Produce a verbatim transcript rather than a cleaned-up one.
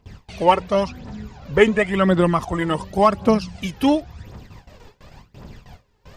cuartos, veinte kilómetros masculinos cuartos, y tú